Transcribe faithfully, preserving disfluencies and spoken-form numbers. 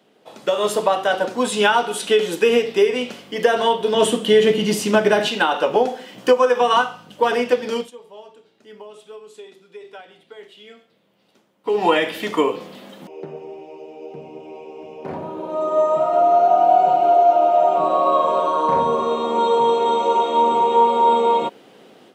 da nossa batata cozinhar, dos queijos derreterem e da no, do nosso queijo aqui de cima gratinar, tá bom? Então eu vou levar lá quarenta minutos, eu volto e mostro pra vocês no detalhe de pertinho como é que ficou.